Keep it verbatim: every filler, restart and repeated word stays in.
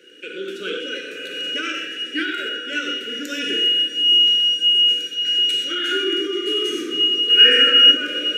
Hold it tight. Got it! Got it! Yeah, where's your laser? All right, move, move, move! Laser!